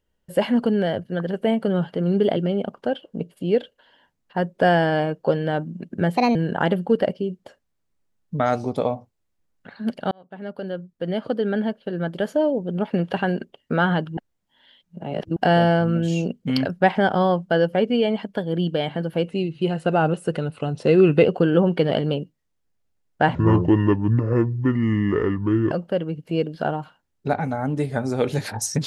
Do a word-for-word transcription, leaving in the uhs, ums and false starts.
بس احنا كنا في المدرسة التانية كنا مهتمين بالألماني أكتر بكتير. حتى كنا ب- مثلا عارف جوتا أكيد. مع الجوتا اه. اه فاحنا كنا بناخد المنهج في المدرسة وبنروح نمتحن في معهد جوتا. أم، ماشي. مم. فاحنا اه فدفعتي يعني حتى غريبة، يعني احنا دفعتي فيها سبعة بس كانوا فرنساوي والباقي كلهم كانوا ألماني. فاحنا احنا كنا بنحب الألماني أكتر بكتير بصراحة. لا انا عندي عايز اقول لك، حاسس